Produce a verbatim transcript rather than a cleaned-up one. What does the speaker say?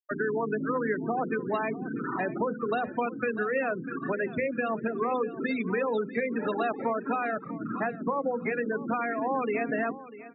One of the earlier caution flags and pushed the left front fender in. When they came down pit road, Steve Mill, who changes the left front tire, had trouble getting the tire on. He had to have